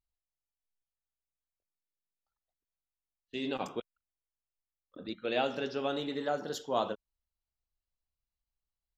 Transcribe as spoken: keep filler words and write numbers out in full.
Sì, no, que- dico le altre giovanili delle altre squadre.